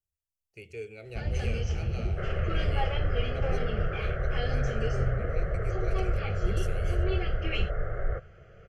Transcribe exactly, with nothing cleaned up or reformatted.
thị trường âm nhạc bây giờ khá là